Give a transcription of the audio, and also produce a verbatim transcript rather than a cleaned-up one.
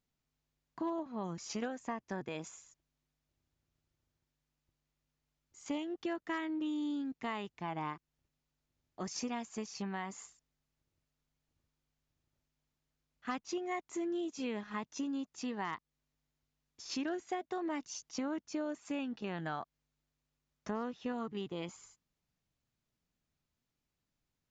広報城里です。選挙管理委員会からお知らせします。はちがつにじゅうはちにちは、城里町町長選挙の投票日です。